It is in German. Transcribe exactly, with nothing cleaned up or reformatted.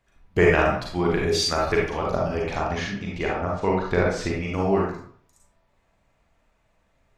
Benannt wurde es nach dem nordamerikanischen Indianervolk der Seminole.